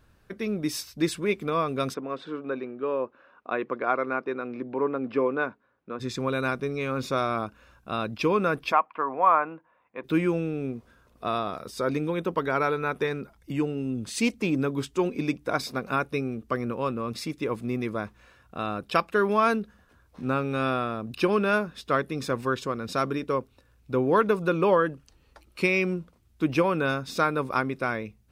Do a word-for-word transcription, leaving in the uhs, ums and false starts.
This this week, no, hanggang sa mga susunod na linggo ay pag-aaral natin ang libro ng Jonah. No, sisimulan natin ngayon sa uh, Jonah chapter one. Ito yung uh, sa linggong ito pag-aaralan natin yung city na gustong iligtas ng ating Panginoon, no, ang city of Nineveh. Uh, chapter one ng uh, Jonah starting sa verse one. Ang sabi dito, "The word of the Lord came to Jonah, son of Amittai,